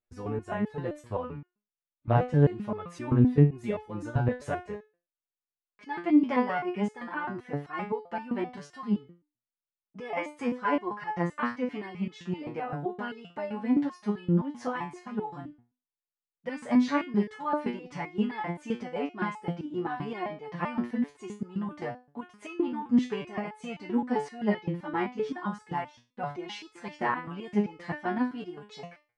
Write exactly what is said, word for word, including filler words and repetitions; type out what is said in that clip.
Personen seien verletzt worden. Weitere Informationen finden Sie auf unserer Webseite. Knappe Niederlage gestern Abend für Freiburg bei Juventus Turin. Der S C Freiburg hat das Achtelfinal-Hinspiel in der Europa League bei Juventus Turin null zu eins verloren. Das entscheidende Tor für die Italiener erzielte Weltmeister Di Maria in der dreiundfünfzigsten Minute. Gut zehn Minuten später erzielte Lukas Höhler den vermeintlichen Ausgleich, doch der Schiedsrichter annullierte den Treffer nach Videocheck.